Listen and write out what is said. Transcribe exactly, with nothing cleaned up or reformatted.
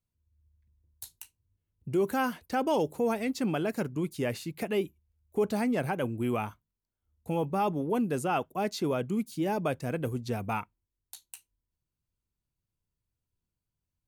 Doka ta ba wa kowa ‘yancin mallakar dukiya shi kaɗai ko ta hanyar haɗin gwiwa, kuma babu wanda za a ƙwacewa dukiya ba tare da hujja ba.